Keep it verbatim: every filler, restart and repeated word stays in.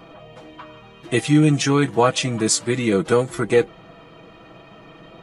If you enjoyed watching this video, don't forget